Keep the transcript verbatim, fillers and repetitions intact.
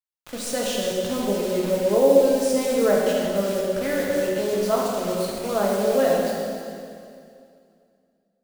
procession of tumbleweed will roll in the same direction, but apparently inexhaustible supply in the west.